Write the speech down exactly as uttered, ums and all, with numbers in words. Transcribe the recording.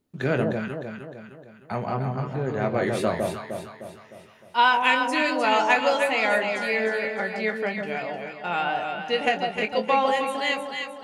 Good, I'm good. I'm I'm I'm good. How about yourself? Uh, I'm doing well. I will say our dear our dear friend Joe uh, did have a pickleball incident